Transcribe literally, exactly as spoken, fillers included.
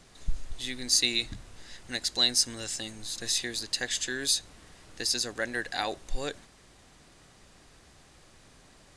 As you can see, I'm going to explain some of the things. This here's the textures. This is a rendered output.